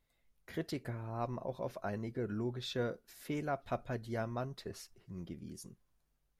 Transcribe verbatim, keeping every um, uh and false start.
Kritiker haben auch auf einige logische "Fehler Papadiamantis" hingewiesen.